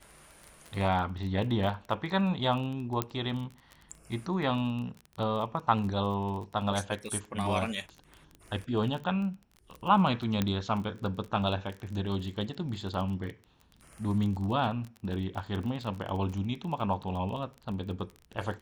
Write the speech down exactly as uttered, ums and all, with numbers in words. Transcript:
Ya bisa jadi ya. Tapi kan yang gua kirim itu yang eh, apa tanggal tanggal Status efektif buat penawaran ya. I P O-nya kan lama itunya dia sampai dapat tanggal efektif dari O J K aja tuh bisa sampai dua mingguan dari akhir Mei sampai awal Juni itu makan waktu lama banget sampai dapat efek